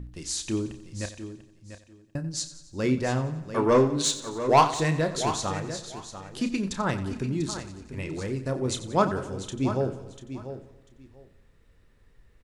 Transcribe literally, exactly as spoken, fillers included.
They stood, hands, lay down, arose, walked and exercised, keeping time with the music in a way that was wonderful to behold.